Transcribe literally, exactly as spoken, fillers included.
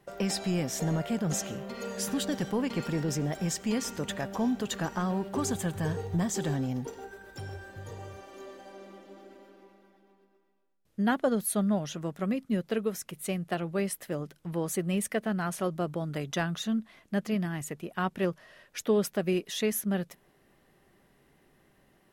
ес пи ес на македонски. Слушнете повеќе прилози на ес пи ес точка ком точка ау козацрта Macedonian. Нападот со нож во прометниот трговски центар Westfield во сиднејската населба Bondi Junction на тринаесети април, што остави шест смртни